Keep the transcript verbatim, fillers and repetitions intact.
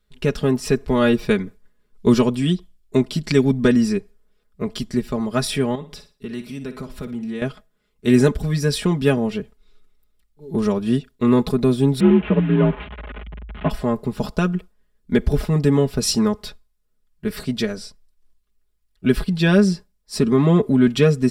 quatre-vingt-dix-sept point un F M. Aujourd'hui, on quitte les routes balisées. On quitte les formes rassurantes et les grilles d'accords familières et les improvisations bien rangées. Aujourd'hui, on entre dans une zone turbulente, parfois inconfortable, mais profondément fascinante. Le free jazz. Le free jazz, c'est le moment où le jazz décide